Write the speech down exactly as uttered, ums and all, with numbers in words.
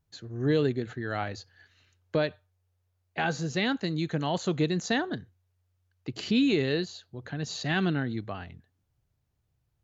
It's really good for your eyes. But as a xanthan, you can also get in salmon. The key is, what kind of salmon are you buying?